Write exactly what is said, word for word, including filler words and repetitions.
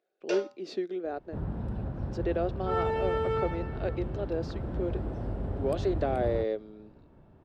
brud i cykelverdenen. Så det er da også meget rart at, at komme ind og ændre deres syn på det. Du er også en, der... Øh